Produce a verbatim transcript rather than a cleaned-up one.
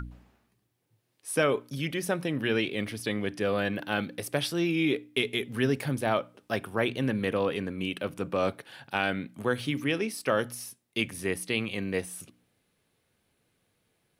So you do something really interesting with Dylan, um, especially it, it really comes out like right in the middle, in the meat of the book, um, where he really starts existing in this